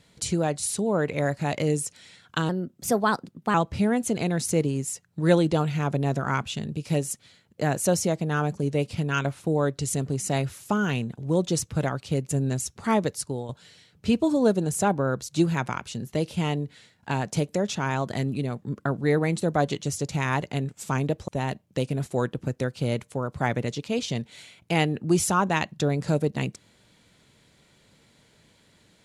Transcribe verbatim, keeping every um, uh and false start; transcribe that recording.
two-edged sword, Erica, is um, so while, while parents in inner cities really don't have another option because uh, socioeconomically they cannot afford to simply say, fine, we'll just put our kids in this private school. People who live in the suburbs do have options. They can uh, take their child and, you know, r- rearrange their budget just a tad and find a place that they can afford to put their kid for a private education. And we saw that during COVID nineteen.